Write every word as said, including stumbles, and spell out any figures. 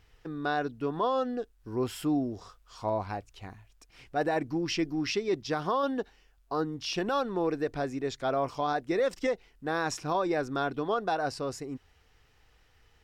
مردمان رسوخ خواهد کرد و در گوشه گوشه جهان آنچنان مورد پذیرش قرار خواهد گرفت که نسل‌های از مردمان بر اساس این